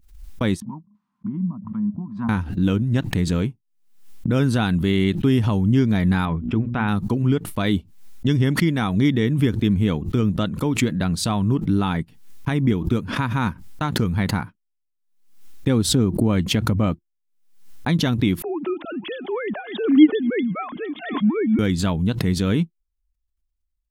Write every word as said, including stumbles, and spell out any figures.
Facebook, bí mật về quốc gia lớn nhất thế giới. Đơn giản vì tuy hầu như ngày nào chúng ta cũng lướt Face, nhưng hiếm khi nào nghĩ đến việc tìm hiểu tường tận câu chuyện đằng sau nút like hay biểu tượng ha ha ta thường hay thả. Tiểu sử của Zuckerberg. Anh chàng tỷ phú người giàu nhất thế giới.